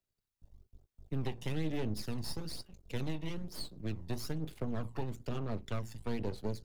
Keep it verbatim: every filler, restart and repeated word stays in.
In the Canadian census, Canadians with descent from Afghanistan are classified as West